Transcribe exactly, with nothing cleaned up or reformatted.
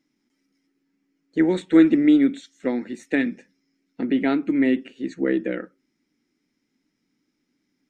He was twenty minutes from his tent, and began to make his way there.